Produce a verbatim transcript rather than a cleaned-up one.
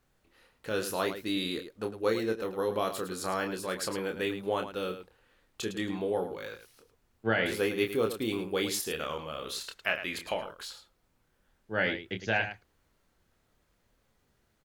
because like the the way that the robots are designed is like something that they want the to do more with. Right. Because they, they feel it's being wasted almost at these parks. Right, exactly.